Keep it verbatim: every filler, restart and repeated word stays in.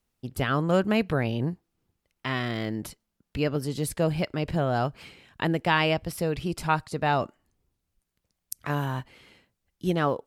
download my brain and be able to just go hit my pillow. On the Guy episode, he talked about, uh, you know,